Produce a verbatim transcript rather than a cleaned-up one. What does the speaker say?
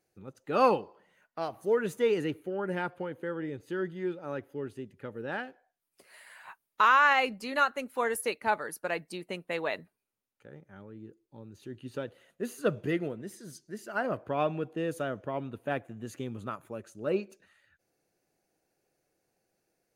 Let's go. Uh, Florida State is a four and a half point favorite against Syracuse. I like Florida State to cover that. I do not think Florida State covers, but I do think they win. Okay, Allie on the Syracuse side. This is a big one. This is this. I have a problem with this. I have a problem with the fact that this game was not flexed late.